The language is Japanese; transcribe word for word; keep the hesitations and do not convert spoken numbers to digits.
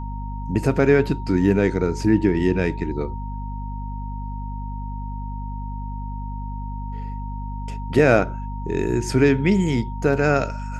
ネタバレはちょっと言えないから、それ以上言えないけれど。じゃあ、えーそれ見に行ったら、